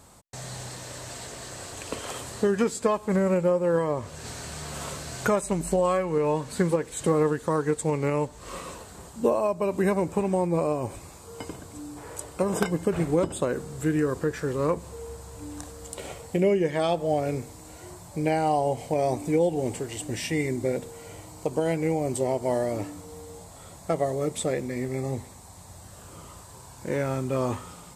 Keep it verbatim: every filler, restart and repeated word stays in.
They're just stuffing in another uh, custom flywheel. Seems like just about every car gets one now. Uh, but we haven't put them on the... Uh, I don't think we put any website video or pictures up. You know you have one now. Well, the old ones were just machined, but the brand new ones will have our uh, have our website name in them. And uh,